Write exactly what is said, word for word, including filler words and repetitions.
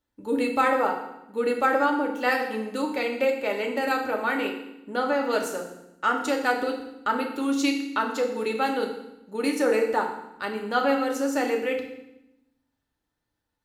गुढीपाडवा गुढीपाडवा म्हटल्यार हिंदू कॅन्डे कॅलेंडरा प्रमाणें नवें वर्स. आमचे तातूंत आमी तुळशीक आमचे गुडी बांदून गुडी चडयता आनी नवें वर्स सेलेब्रेट